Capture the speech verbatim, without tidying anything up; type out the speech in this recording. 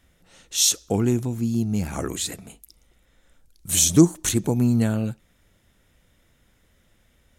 s olivovými haluzemi. Vzduch připomínal